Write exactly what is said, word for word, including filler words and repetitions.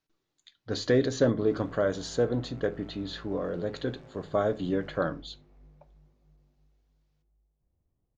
The State Assembly comprises seventy deputies who are elected for five-year terms.